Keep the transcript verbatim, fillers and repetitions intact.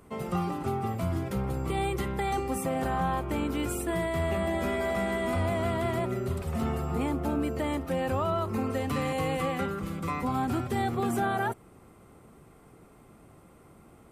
Quem de tempo será, tem de ser. Tempo me temperou com dendê. Quando o tempo usará